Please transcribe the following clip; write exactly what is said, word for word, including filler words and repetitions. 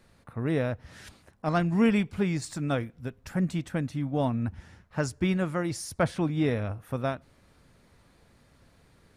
career. And I'm really pleased to note that twenty twenty-one has been a very special year for that